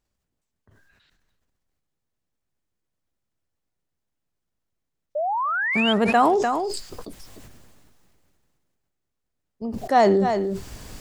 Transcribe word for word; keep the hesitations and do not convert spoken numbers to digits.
मैं बताऊं बताऊं कल कल